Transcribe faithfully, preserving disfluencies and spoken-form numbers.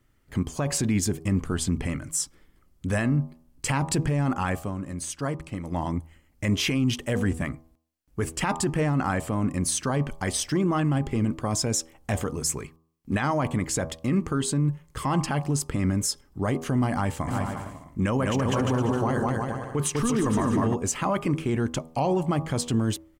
complexities of in-person payments. Then, Tap to Pay on iPhone and Stripe came along and changed everything. With Tap to Pay on iPhone and Stripe, I streamlined my payment process effortlessly. Now I can accept in-person, contactless payments right from my iPhone. No extra hardware required. What's truly remarkable is how I can cater to all of my customers